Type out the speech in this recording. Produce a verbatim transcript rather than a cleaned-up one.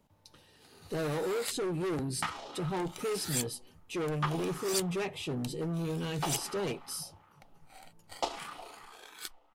They are also used to hold prisoners during lethal injections in the United States.